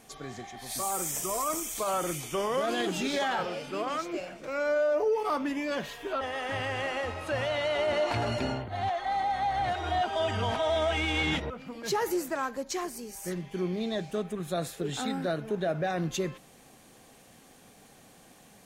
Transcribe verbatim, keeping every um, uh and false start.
Pardon, pardon. Regia. Pardon. E, oamenii ăștia. Ce-a zis, dragă, ce-a zis? Pentru mine totul s-a sfârșit, ah. dar tu de-abia începi.